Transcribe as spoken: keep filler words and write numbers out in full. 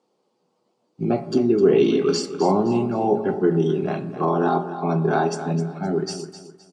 McGillivray was born in Old Aberdeen and brought up on the Island of Harris.